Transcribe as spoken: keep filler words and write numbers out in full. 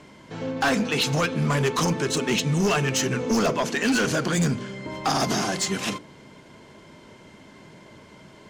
Eigentlich wollten meine Kumpels und ich nur einen schönen Urlaub auf der Insel verbringen. Aber als wir von